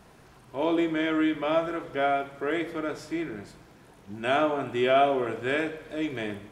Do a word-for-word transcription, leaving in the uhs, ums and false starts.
Holy Mary, Mother of God, pray for us sinners, now and the hour of death. Amen.